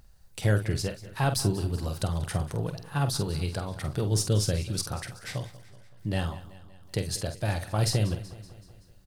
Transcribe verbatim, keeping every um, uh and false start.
characters that absolutely would love Donald Trump or would absolutely hate Donald Trump, it will still say he was controversial. Now, take a step back. If I say I'm a